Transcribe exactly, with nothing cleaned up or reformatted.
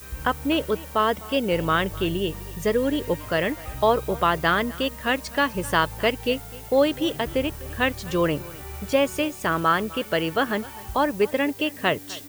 अपने उत्पाद के निर्माण के लिए जरूरी उपकरण और उपादान के खर्च का हिसाब करके कोई भी अतिरिक्त खर्च जोड़ें, जैसे सामान के परिवहन और वितरण के खर्च।